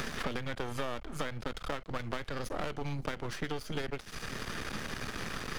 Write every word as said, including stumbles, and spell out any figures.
verlängerte Saad seinen Vertrag um ein weiteres Album bei Bushidos Label